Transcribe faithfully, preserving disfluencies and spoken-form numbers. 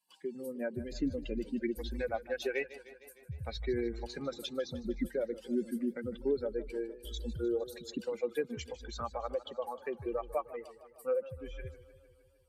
parce que nous on est à domicile, donc il y a l'équipe et les personnels à bien gérer, parce que forcément ce team-là ils sont occupés avec tout le public à notre cause, avec euh, tout ce qu'on peut, ce qui peut engendrer, donc je pense que c'est un paramètre qui va rentrer de leur part, mais on a l'habitude de gérer.